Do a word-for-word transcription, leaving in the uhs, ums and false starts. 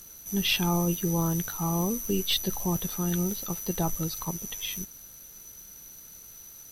Nashao Yuan Kao reached the quarterfinals of the doubles competition.